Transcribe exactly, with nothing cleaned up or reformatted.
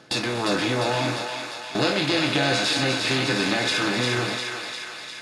to do a review on. Let me give you guys a sneak peek of the next review.